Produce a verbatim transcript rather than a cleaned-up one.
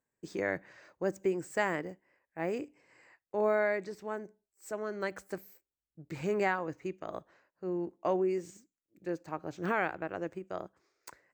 hear what's being said, right? Or just one someone likes to f- hang out with people who always just talk lashon hara about other people.